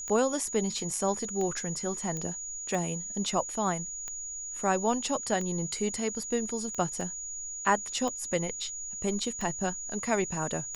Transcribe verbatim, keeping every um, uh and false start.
Boil the spinach in salted water until tender, drain and chop fine. Fry one chopped onion in two tablespoonfuls of butter. Add the chopped spinach, a pinch of pepper and curry powder.